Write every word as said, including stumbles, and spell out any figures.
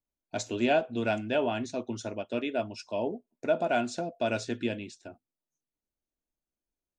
Estudià durant deu anys al Conservatori de Moscou, preparant-se per a ser pianista.